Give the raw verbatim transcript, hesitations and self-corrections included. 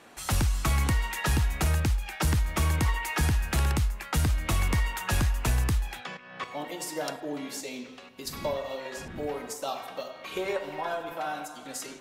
On Instagram, all you've seen is photos, boring stuff, but here on my OnlyFans, you're gonna see